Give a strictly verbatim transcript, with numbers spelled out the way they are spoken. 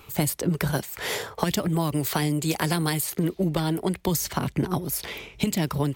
fest im Griff. Heute und morgen fallen die allermeisten U-Bahn- und Busfahrten aus. Hintergrund